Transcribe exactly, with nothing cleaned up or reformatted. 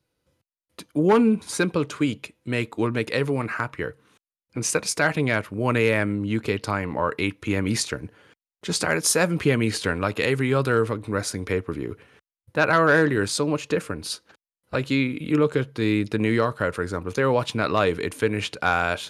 One simple tweak make will make everyone happier. Instead of starting at one a.m. U K time or eight p.m. Eastern, just start at seven p.m. Eastern, like every other fucking wrestling pay-per-view. That hour earlier is so much difference. Like, you, you look at the, the New York crowd, for example. If they were watching that live, it finished at